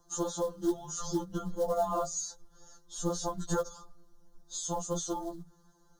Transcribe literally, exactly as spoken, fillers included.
soixante-douze route de Mont-Larras, soixante-quatre, cent soixante,